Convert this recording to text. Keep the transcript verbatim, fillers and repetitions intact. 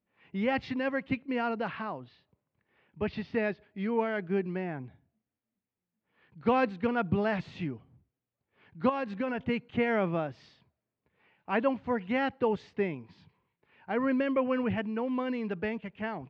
Yet she never kicked me out of the house. But she says, you are a good man. God's going to bless you. God's going to take care of us. I don't forget those things. I remember when we had no money in the bank account.